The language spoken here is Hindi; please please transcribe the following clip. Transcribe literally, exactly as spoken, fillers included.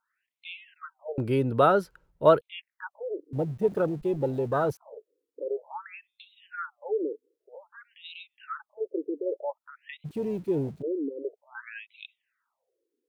गेंदबाज और मध्य क्रम के बल्लेबाज थे और उन्होंने क्रिकेटर ऑफ द सेंचुरी के रूप में नामित किया।